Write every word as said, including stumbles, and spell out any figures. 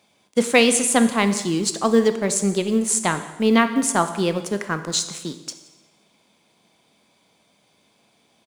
The phrase is sometimes used, although the person giving the stump may not himself be able to accomplish the feat.